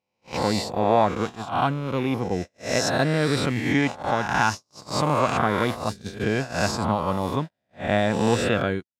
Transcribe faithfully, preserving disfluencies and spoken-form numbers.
choice of water is unbelievable. And there were some huge podcasts, some of which my wife listens to. This is not one of them. Uh, mostly about